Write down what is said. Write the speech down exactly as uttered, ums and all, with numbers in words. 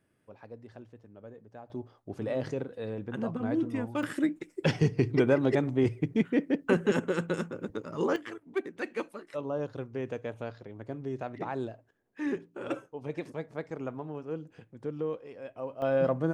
والحاجات دي خلفت المبادئ بتاعته، وفي الاخر آه، البنت انا اقنعته بموت ان يا هو فخري. ده ده المكان بي الله يخرب بيتك يا فخري. الله يخرب بيتك يا فخري، المكان بيتع- بيتعلق. وفاكر فاكر فاكر لما ماما بتقول بتقول له إيه، أو آه، ربنا